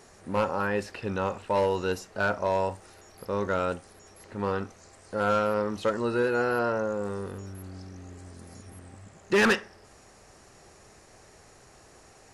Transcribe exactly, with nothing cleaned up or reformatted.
My eyes cannot follow this at all. Oh god. Come on. Uh, I'm starting to lose it. Uh, damn it!